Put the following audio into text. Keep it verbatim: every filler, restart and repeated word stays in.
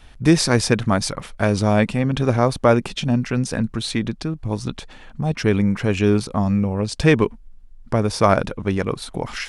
This I said to myself as I came into the house by the kitchen entrance and proceeded to deposit my trailing treasures on Nora's table, by the side of a yellow squash.